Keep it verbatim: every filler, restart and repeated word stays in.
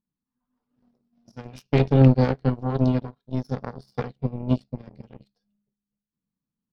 Seine späteren Werke wurden jedoch dieser Auszeichnung nicht mehr gerecht.